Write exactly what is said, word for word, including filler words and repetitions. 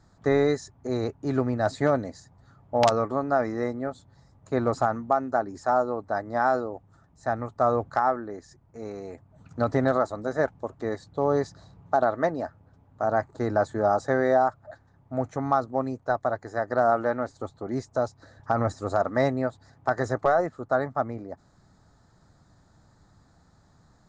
eh, iluminaciones o adornos navideños que los han vandalizado, dañado, se han hurtado cables, eh, no tiene razón de ser, porque esto es para Armenia, para que la ciudad se vea mucho más bonita, para que sea agradable a nuestros turistas, a nuestros armenios, para que se pueda disfrutar en familia.